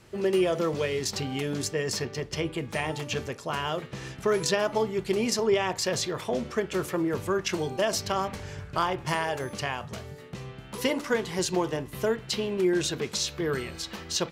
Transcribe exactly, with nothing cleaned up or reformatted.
Many other ways to use this and to take advantage of the cloud. For example, you can easily access your home printer from your virtual desktop, iPad, or tablet. ThinPrint has more than thirteen years of experience